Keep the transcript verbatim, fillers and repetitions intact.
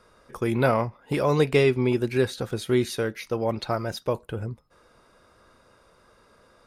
No, he only gave me the gist of his research the one time I spoke to him.